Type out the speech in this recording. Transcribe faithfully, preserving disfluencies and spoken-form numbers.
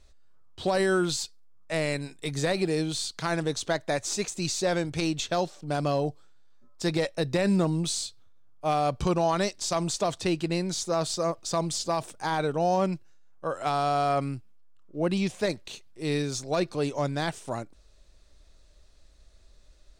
players and executives kind of expect that sixty-seven page health memo to get addendums uh, put on it. Some stuff taken in, stuff, some stuff added on. Or um, what do you think is likely on that front?